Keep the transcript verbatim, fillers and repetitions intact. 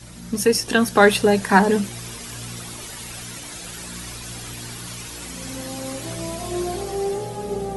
Não sei se o transporte lá é caro.